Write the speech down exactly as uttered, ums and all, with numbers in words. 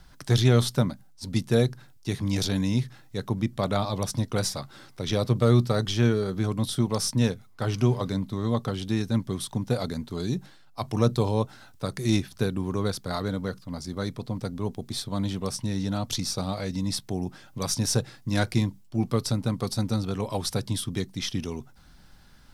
kteří rosteme. Zbytek těch měřených jakoby padá a vlastně klesá. Takže já to beru tak, že vyhodnocuju vlastně každou agenturu a každý ten průzkum té agentury a podle toho tak i v té důvodové zprávě, nebo jak to nazývají, potom tak bylo popisované, že vlastně jediná přísaha a jediný spolu vlastně se nějakým půl procentem, procentem zvedlo a ostatní subjekty šly dolů.